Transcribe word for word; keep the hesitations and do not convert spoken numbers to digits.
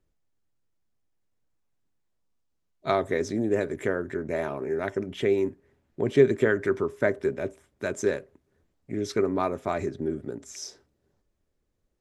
Okay, so you need to have the character down. You're not going to chain. Once you have the character perfected, that's that's it. You're just going to modify his movements.